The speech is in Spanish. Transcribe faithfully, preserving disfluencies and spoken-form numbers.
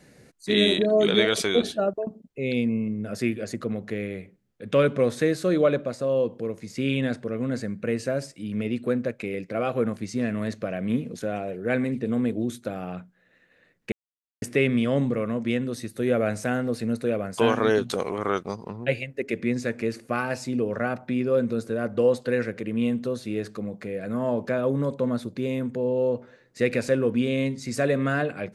Sí, Y yo, le doy yo gracias a he Dios. estado en, así, así como que todo el proceso, igual he pasado por oficinas, por algunas empresas y me di cuenta que el trabajo en oficina no es para mí, o sea, realmente no me gusta esté en mi hombro, ¿no? Viendo si estoy avanzando, si no estoy avanzando. Correcto, correcto. Hay Ujú. gente que piensa que es fácil o rápido, entonces te da dos, tres requerimientos y es como que, ah, no, cada uno toma su tiempo, si hay que hacerlo bien, si sale mal, al